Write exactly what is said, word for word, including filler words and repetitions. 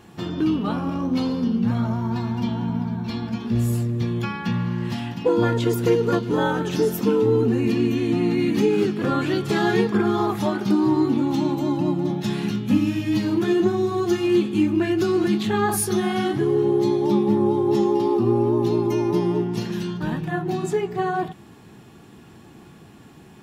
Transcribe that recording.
Бувало нас, плачу скрипка, плачу струни, про життя і про фортуну, і в минулий, і в минулий час веду, а та музика